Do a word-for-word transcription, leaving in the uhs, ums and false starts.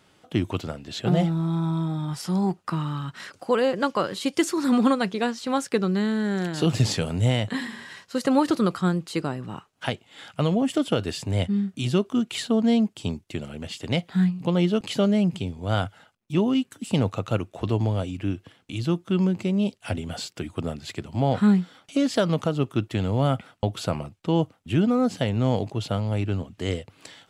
ということなんですよね。あ、そうか。これなんか知ってそうなものな気がしますけどね。そうですよね。そしてもう一つの勘違いは、はい、あのもう一つはですね、うん、遺族基礎年金っていうのがありましてね、はい、この遺族基礎年金は養育費のかかる子供がいる遺族向けにありますということなんですけども、はい、A さんの家族っていうのは奥様とじゅうななさいのお子さんがいるので、